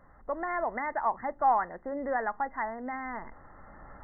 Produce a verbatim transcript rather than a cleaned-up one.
ก็แม่บอกแม่จะออกให้ก่อนเดี๋ยวสิ้นเดือนแล้วค่อยใช้ให้แม่